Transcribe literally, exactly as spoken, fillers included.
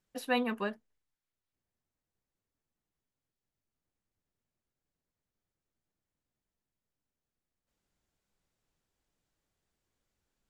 Sueño, pues.